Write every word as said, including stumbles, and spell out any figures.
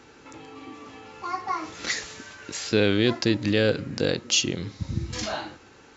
советы для дачи